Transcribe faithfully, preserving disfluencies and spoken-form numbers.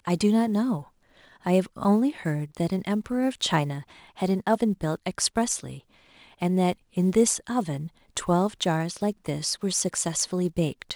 I do not know. I have only heard that an emperor of China had an oven built expressly, and that in this oven twelve jars like this were successfully baked.